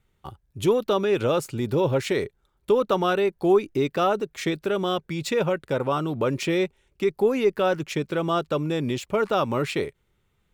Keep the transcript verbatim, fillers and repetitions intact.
જો તમે રસ લીધો હશે, તો તમારે કોઈ એકાદ ક્ષેત્રમાં પીછેહઠ કરવાનું બનશે કે કોઈ એકાદ ક્ષેત્રમાં તમને નિષ્ફળતા મળશે.